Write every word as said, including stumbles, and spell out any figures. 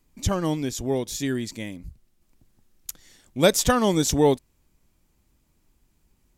turn on this World Series game. Let's turn on this World